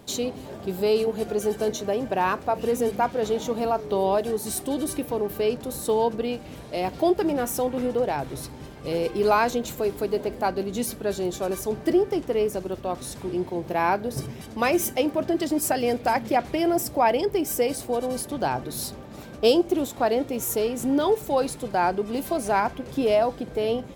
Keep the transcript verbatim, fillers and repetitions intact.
que veio um representante da Embrapa apresentar para a gente o relatório, os estudos que foram feitos sobre é, a contaminação do Rio Dourados. É, e lá a gente foi, foi detectado, ele disse para a gente, olha, são trinta e três agrotóxicos encontrados, mas é importante a gente salientar que apenas quarenta e seis foram estudados. Entre os quarenta e seis não foi estudado o glifosato, que é o que tem